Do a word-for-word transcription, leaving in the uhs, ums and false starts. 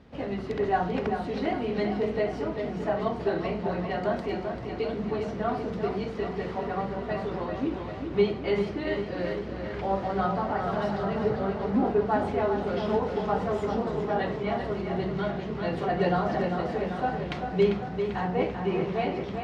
Monsieur Bélardet, au sujet des manifestations qui s'amorcent demain, bon évidemment c'est peut-être une coïncidence que vous teniez cette conférence de presse aujourd'hui, mais est-ce que euh, on, on entend par exemple, nous on veut passer à autre chose, pour passer à autre chose, pour faire la lumière sur les événements, euh, sur la violence, la violence, tout ça, mais, mais avec des règles